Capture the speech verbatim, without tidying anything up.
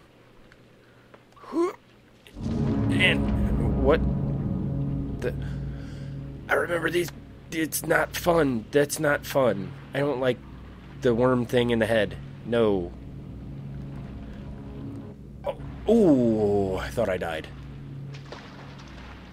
And what the... I remember these... It's not fun. That's not fun. I don't like the worm thing in the head. No. Oh, ooh, I thought I died.